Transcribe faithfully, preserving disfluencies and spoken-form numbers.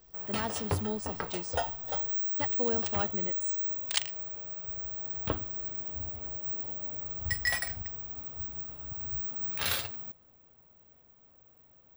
Then add some small sausages. Let boil five minutes.